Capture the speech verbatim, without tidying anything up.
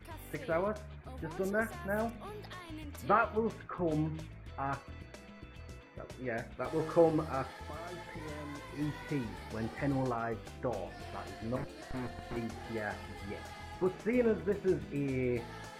six hours, just under now. That will come at, yeah, that will come at five p m E T when Tenno Live starts. That is not eight yet. But seeing as this is a